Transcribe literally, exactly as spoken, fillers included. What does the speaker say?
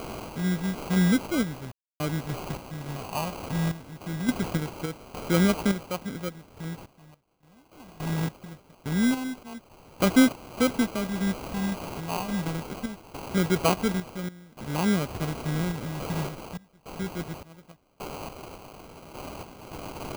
die von Müttern sind, also sich durch diese Arten und Elite-Teleskop. Wir haben ja schon Sachen über die Transformation, wie man vieles verhindern kann. Das ist, wird noch bei diesem Transformation, weil das ist eine Debatte, die schon lange traditionell in Philosophie geführt wird,